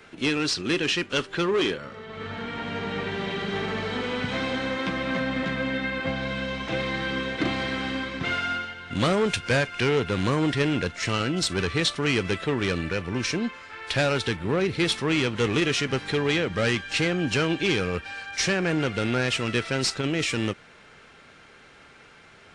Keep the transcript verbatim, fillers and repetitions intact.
years leadership of Korea. Mount Baekdu, the mountain that shines with the history of the Korean Revolution, tells the great history of the leadership of Korea by Kim Jong-il, chairman of the National Defense Commission.